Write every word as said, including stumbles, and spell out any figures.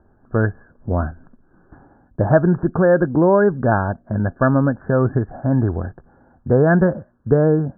Verse one. The heavens declare the glory of God, and the firmament shows his handiwork. Day unto day